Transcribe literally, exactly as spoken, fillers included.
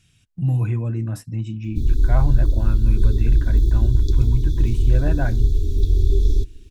morreu ali no acidente de, de carro, né, com a noiva dele, cara. Então foi muito triste, e é verdade.